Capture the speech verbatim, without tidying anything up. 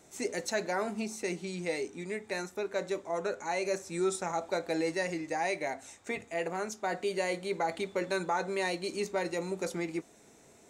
से अच्छा गांव ही सही है। यूनिट ट्रांसफ़र का जब ऑर्डर आएगा सीओ साहब का कलेजा हिल जाएगा। फिर एडवांस पार्टी जाएगी, बाकी पलटन बाद में आएगी। इस बार जम्मू कश्मीर की